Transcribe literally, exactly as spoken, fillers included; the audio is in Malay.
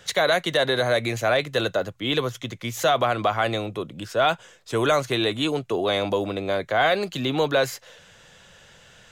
Cakap dah, kita ada dah daging sarai, kita letak tepi. Lepas tu kita kisar bahan-bahan yang untuk dikisar. Saya ulang sekali lagi untuk orang yang baru mendengarkan. lima belas